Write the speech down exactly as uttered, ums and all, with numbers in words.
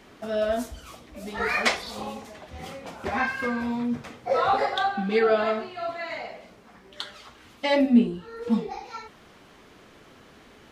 Uh, the bathroom, mirror, and me. Boom.